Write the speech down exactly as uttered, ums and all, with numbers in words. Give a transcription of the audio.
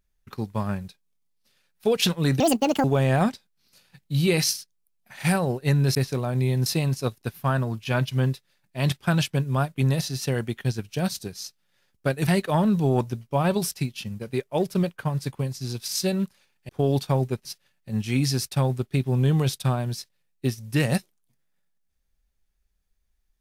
bind. Fortunately, there is a biblical way out. Yes, hell in the Thessalonian sense of the final judgment and punishment might be necessary because of justice. But if we take on board the Bible's teaching that the ultimate consequences of sin, and Paul told that, and Jesus told the people numerous times, is death,